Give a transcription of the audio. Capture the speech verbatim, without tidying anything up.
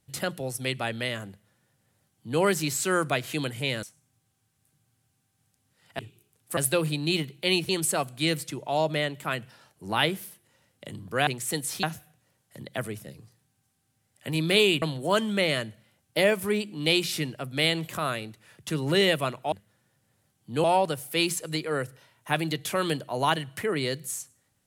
temples made by man, nor is he served by human hands. As though he needed anything, himself gives to all mankind life and breath, since he hath and everything. And he made from one man every nation of mankind to live on all, nor all the face of the earth, having determined allotted periods